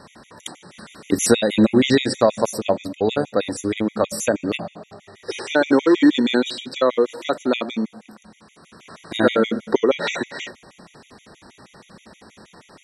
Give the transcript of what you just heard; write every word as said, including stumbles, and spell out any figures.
It's uh, in Norwegian it's called fastelavnsbolle, but in Sweden we call it semla. Norwegian叫fastelavnsbolle.